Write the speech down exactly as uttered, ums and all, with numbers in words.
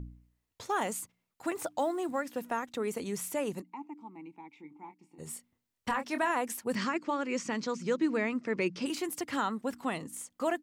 Plus, Quince only works with factories that use safe and ethical manufacturing practices. Pack your bags with high-quality essentials you'll be wearing for vacations to come with Quince. Go to